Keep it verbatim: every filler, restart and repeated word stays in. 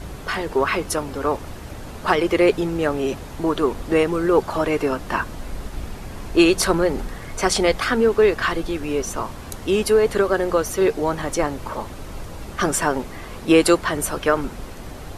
팔고 할 정도로 관리들의 인명이 모두 뇌물로 거래되었다. 이 첨은 자신의 탐욕을 가리기 위해서 이조에 들어가는 것을 원하지 않고 항상 예조 판서 겸